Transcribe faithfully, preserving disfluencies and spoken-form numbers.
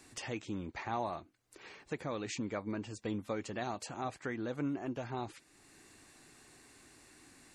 taking power. The coalition government has been voted out after eleven and a half